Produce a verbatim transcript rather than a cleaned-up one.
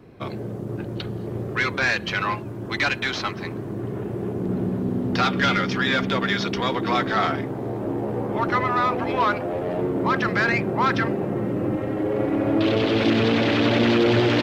Oh. Real bad, General. We gotta do something. Top Gunner, three F Ws at twelve o'clock high. More coming around from one. Watch him, Betty. Watch him.